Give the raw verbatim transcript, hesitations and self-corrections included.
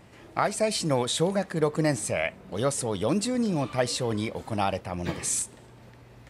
愛西市の小学ろくねん生およそよんじゅうにんを対象に行われたものです。